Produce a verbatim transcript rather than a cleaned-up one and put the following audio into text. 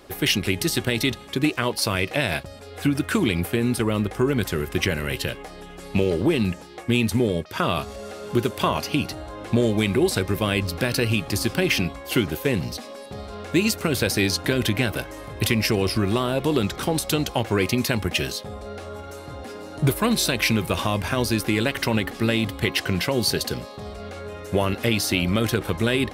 efficiently dissipated to the outside air through the cooling fins around the perimeter of the generator. More wind means more power, with a part heat. More wind also provides better heat dissipation through the fins. These processes go together. It ensures reliable and constant operating temperatures. The front section of the hub houses the electronic blade pitch control system. One A C motor per blade